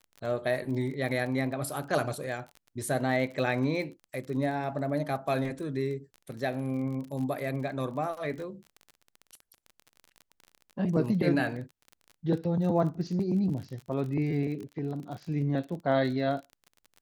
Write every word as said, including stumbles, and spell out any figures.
Kalau kayak di- yang yang yang nggak masuk akal lah, masuk ya bisa naik ke langit, itunya apa namanya kapalnya itu diterjang ombak yang nggak normal itu, nah Oh, itu berarti jat- kemungkinan. jatuhnya One Piece ini ini Mas ya. Kalau di film aslinya tuh kayak